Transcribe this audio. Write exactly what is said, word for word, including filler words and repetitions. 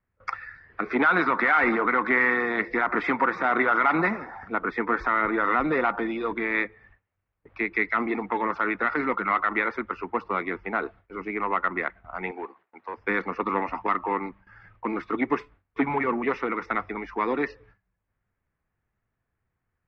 Al final es lo que hay. Yo creo que, que la presión por estar arriba es grande. La presión por estar arriba es grande. Él ha pedido que, que, que cambien un poco los arbitrajes. Lo que no va a cambiar es el presupuesto de aquí al final. Eso sí que no va a cambiar a ninguno. Entonces nosotros vamos a jugar con, con nuestro equipo. Estoy muy orgulloso de lo que están haciendo mis jugadores.